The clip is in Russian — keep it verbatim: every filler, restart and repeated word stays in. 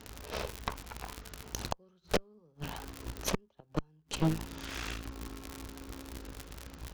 курс доллара в центробанке.